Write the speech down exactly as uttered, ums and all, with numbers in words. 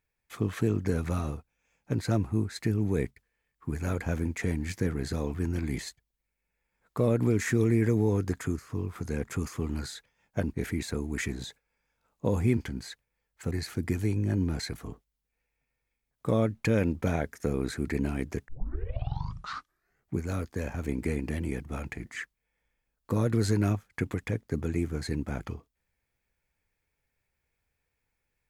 fulfilled their vow, and some who still wait, without having changed their resolve in the least. God will surely reward the truthful for their truthfulness, and, if he so wishes, or hindrance, for his forgiving and merciful. God turned back those who denied the truth, without their having gained any advantage. God was enough to protect the believers in battle.